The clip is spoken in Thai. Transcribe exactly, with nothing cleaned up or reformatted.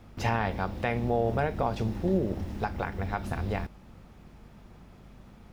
ใช่ครับแตงโมมะละกอชมพู่หลักๆนะครับสามอย่าง